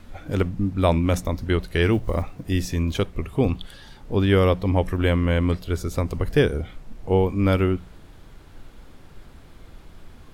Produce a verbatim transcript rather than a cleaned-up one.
eller bland mest antibiotika i Europa i sin köttproduktion. Och det gör att de har problem med multiresistenta bakterier. Och när du